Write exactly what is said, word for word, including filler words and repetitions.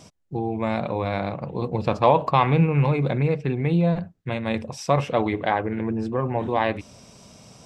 وما و... وتتوقع منه إن هو يبقى مية في المية ما... ما يتأثرش، أو يبقى بالنسبة له الموضوع عادي.